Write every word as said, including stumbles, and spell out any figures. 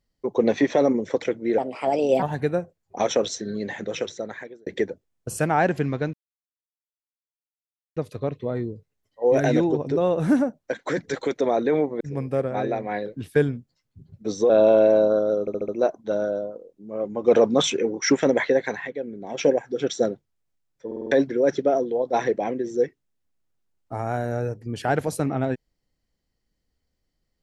وكنا فيه فعلا من فترة كبيرة، كان حوالي صح كده؟ عشر سنين حداشر سنة حاجة زي كده. بس انا عارف المكان ده، افتكرته، ايوه. هو يا أنا ايوه كنت الله. كنت كنت معلمه المنظره، معلق ايوه. معايا. الفيلم. بالظبط. آه، لا ده ما ما جربناش. وشوف انا بحكي لك عن حاجه من عشر حداشر سنه، تخيل دلوقتي بقى الوضع هيبقى عامل ازاي. آه، مش عارف اصلا انا